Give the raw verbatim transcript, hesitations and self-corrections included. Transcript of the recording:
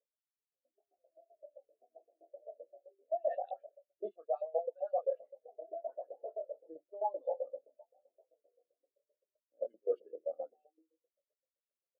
Yeah, he forgot all about it. He's gone over. Happy birthday, God.